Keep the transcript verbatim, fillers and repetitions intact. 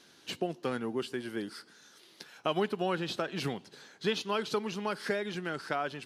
espontâneo, eu gostei de ver isso. É muito bom a gente estar junto. Gente, nós estamos numa série de mensagens